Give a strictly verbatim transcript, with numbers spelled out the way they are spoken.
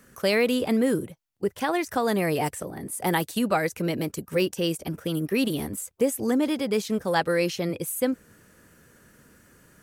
clarity, and mood. With Keller's culinary excellence and I Q Bar's commitment to great taste and clean ingredients, this limited edition collaboration is simple.